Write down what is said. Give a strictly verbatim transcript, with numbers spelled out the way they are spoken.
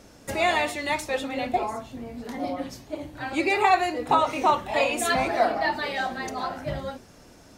Spanish, your next fish will be named Pace. You could have it called, be called Pacemaker. That my, uh, my mom's gonna look